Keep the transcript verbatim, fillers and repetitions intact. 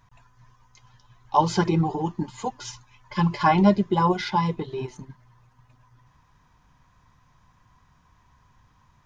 Außer dem roten Fuchs kann keiner die blaue Scheibe lesen.